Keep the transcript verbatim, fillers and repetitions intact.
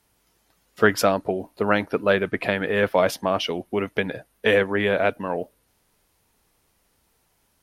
For example, the rank that later became Air Vice Marshal would have been Air Rear Admiral.